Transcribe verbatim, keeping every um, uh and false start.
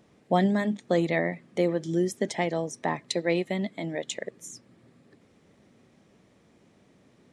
One month later, they would lose the titles back to Raven and Richards.